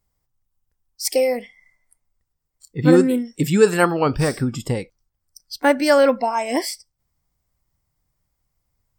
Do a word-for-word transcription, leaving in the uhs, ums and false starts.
Scared. If you, I mean, if you had the number one pick, who'd you take? This might be a little biased.